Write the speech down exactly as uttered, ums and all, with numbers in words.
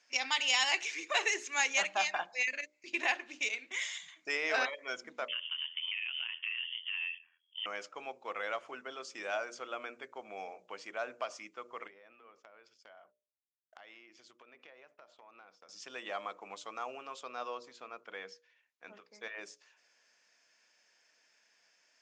Decía mareada que me iba a desmayar, que ya no podía respirar bien. Sí, bueno, es que también no es como correr a full velocidad, es solamente como pues ir al pasito corriendo, ¿sabes? O sea, ahí se supone que hay hasta zonas, así se le llama, como zona uno, zona dos y zona tres. Okay. Entonces,